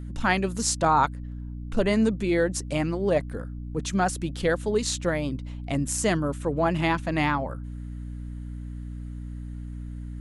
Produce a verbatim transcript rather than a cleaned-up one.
pint of the stock, put in the beards and the liquor, which must be carefully strained, and simmer for one half an hour.